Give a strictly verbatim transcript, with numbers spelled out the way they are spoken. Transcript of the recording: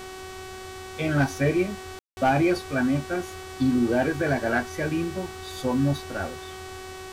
En la serie, varios planetas y lugares de la galaxia Limbo son mostrados.